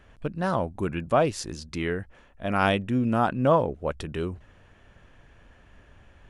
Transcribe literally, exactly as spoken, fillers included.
But now good advice is dear, and I do not know what to do.